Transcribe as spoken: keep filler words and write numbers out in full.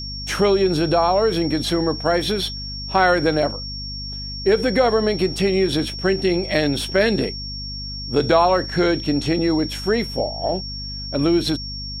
Trillions of dollars in consumer prices higher than ever. If the government continues its printing and spending, the dollar could continue its free fall and lose its